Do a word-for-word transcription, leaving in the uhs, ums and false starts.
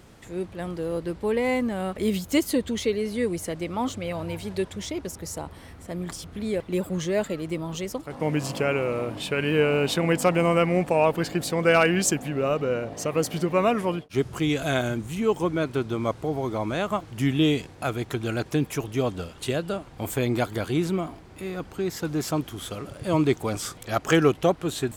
Cheveux pleins de, de pollen. Euh, éviter de se toucher les yeux, oui, ça démange, mais on évite de toucher parce que ça, ça multiplie les rougeurs et les démangeaisons. Traitement médical, euh, je suis allé euh, chez mon médecin bien en amont pour avoir la prescription d'Aerius et puis là, bah, ça passe plutôt pas mal aujourd'hui. J'ai pris un vieux remède de ma pauvre grand-mère, du lait avec de la teinture d'iode tiède, on fait un gargarisme et après ça descend tout seul et on décoince. Et après le top c'est de